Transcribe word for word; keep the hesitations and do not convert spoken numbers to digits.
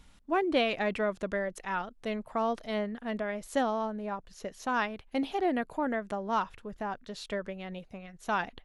One day I drove the birds out, then crawled in under a sill on the opposite side and hid in a corner of the loft without disturbing anything inside.